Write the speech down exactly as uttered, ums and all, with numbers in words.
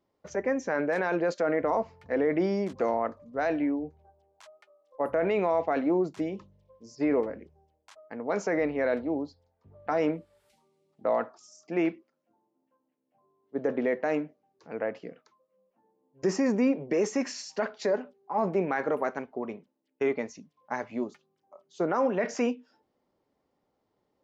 seconds, and then I'll just turn it off. L E D dot value. For turning off, I'll use the zero value, and once again here I'll use time dot sleep with the delay time. I'll write here. This is the basic structure of the MicroPython coding. Here you can see I have used. So now let's see